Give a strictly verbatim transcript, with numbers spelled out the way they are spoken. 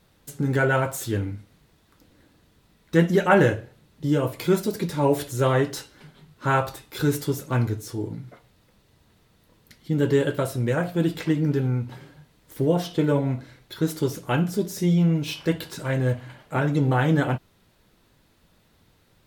in Galatien. Denn ihr alle, die ihr auf Christus getauft seid, habt Christus angezogen. Hinter der etwas merkwürdig klingenden Vorstellung, Christus anzuziehen, steckt eine allgemeine